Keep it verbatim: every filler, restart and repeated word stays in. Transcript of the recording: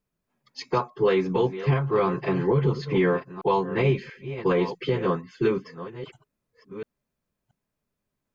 Scott plays both tambron and rotosphere, while Nave plays piano and flute.